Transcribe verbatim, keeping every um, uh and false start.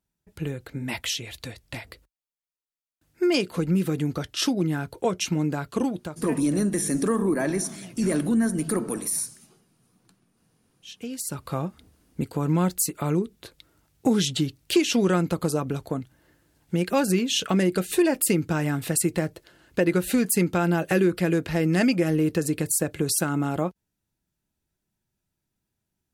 Szereplők megsértődtek. Még hogy mi vagyunk a csúnyák, ocsmondák, rútak. Provienen de centros rurales y de algunas necrópolis. S éjszaka, mikor Marci aludt, Uzsgyik kisúrantak az ablakon. Még az is, amelyik a füle cimpáján feszített, pedig a fülcimpánál előkelőbb hely nemigen létezik egy szeplő számára,